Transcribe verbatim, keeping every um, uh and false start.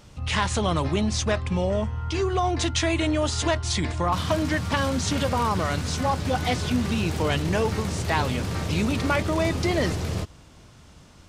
Castle on a windswept moor? Do you long to trade in your sweatsuit for a hundred-pound suit of armor and swap your S U V for a noble stallion? Do you eat microwave dinners?